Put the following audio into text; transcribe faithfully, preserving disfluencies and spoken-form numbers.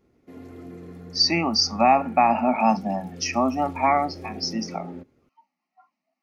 She was survived by her husband, children, parents, and sister.